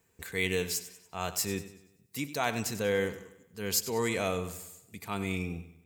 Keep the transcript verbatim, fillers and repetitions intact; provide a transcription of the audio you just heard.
creatives uh, to deep dive into their their story of becoming